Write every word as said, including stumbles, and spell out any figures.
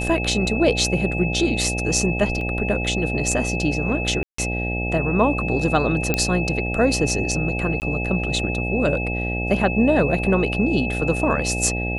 faction to which they had reduced the synthetic production of necessities and luxuries, their remarkable development of scientific processes and mechanical accomplishment of work, they had no economic need for the forests,